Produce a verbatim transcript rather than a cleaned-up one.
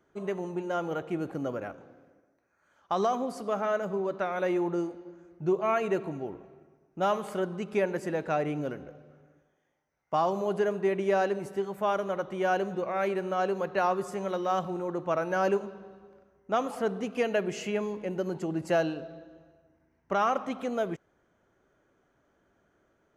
അല്ലാഹുവിൻ്റെ മുമ്പിൽ നാം ഇറക്കി വെക്കുന്നവരാണ്. അല്ലാഹു സുബ്ഹാനഹു വ തആലയോട് ദുആ ഇരക്കുമ്പോൾ നാം ശ്രദ്ധിക്കേണ്ട ചില കാര്യങ്ങളുണ്ട്. പാവമോചനം തേടിയാലും ഇസ്തിഗ്ഫാർ നടത്തിയാലും ദുആ ഇരുന്നാലും മറ്റാവശ്യങ്ങൾ അല്ലാഹുവിനോട് പറഞ്ഞാലും നാം ശ്രദ്ധിക്കേണ്ട വിഷയം എന്തെന്ന് ചോദിച്ചാൽ പ്രാർത്ഥിക്കുന്ന